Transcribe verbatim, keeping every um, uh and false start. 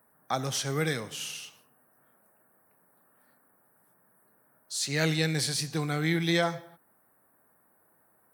a los hebreos. Si alguien necesita una Biblia,